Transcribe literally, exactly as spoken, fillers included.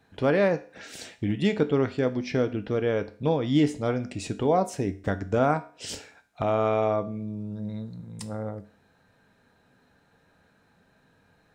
удовлетворяет, и людей, которых я обучаю, удовлетворяет. Но есть на рынке ситуации, когда а, а,